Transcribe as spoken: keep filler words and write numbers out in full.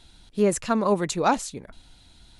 He has come over to us, you know.